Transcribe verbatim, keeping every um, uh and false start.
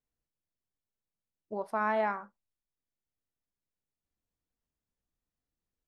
我发呀。